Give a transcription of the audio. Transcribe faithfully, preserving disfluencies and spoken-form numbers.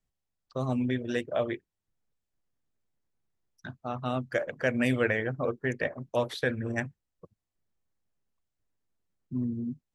तो हम भी लाइक अभी, हाँ हाँ कर, करना ही पड़ेगा और फिर ऑप्शन नहीं है। हम्म।